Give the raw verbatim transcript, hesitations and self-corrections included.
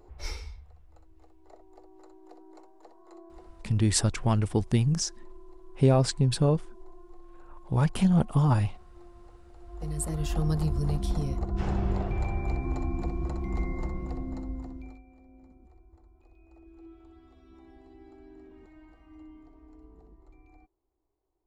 can do such wonderful things, he asked himself. Why cannot I? Wenn er seine Chambre d'Yvonne hier.